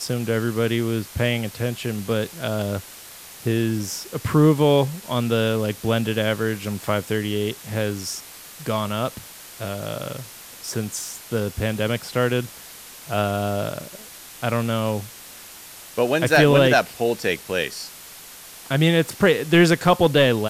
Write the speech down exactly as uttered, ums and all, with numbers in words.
assumed everybody was paying attention, but uh, his approval on the like blended average on five thirty-eight has gone up uh, since the pandemic started. Uh, I don't know. But when's that, when like, did that poll take place? I mean, it's pretty, there's a couple day lag.